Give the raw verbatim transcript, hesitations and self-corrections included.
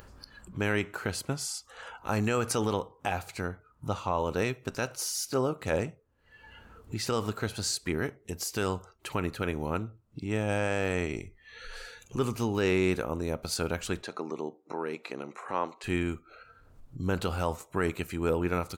Merry Christmas. I know it's a little after the holiday, but that's still okay. We still have the Christmas spirit. It's still twenty twenty-one. Yay. A little delayed on the episode. Actually took a little break, an impromptu mental health break, if you will. We don't have to